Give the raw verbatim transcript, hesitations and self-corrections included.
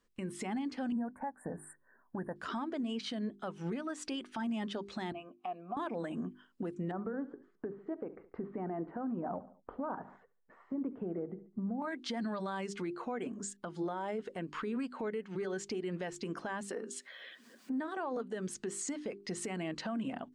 in San Antonio, Texas, with a combination of real estate financial planning and modeling with numbers specific to San Antonio, plus syndicated, more generalized recordings of live and pre-recorded real estate investing classes, not all of them specific to San Antonio,